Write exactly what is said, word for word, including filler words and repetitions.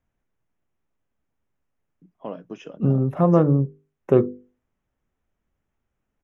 后来不喜欢他。嗯，他们的